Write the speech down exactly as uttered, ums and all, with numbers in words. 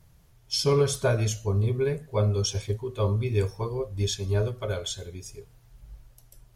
Solo está disponible cuando se ejecuta un videojuego diseñado para el servicio.